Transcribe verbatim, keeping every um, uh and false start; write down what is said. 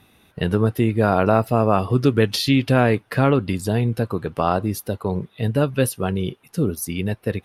އެނދުމަތީގައި އަޅާފައިވާ ހުދު ބެޑްޝީޓާއި ކަޅު ޑިޒައިންތަކުގެ ބާދީސްތަކުން އެނދަށްވެސް ވަނީ އިތުރު ޒީނަތްތެރި